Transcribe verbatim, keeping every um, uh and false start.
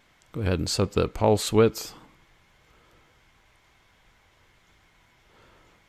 Go ahead and set the pulse width.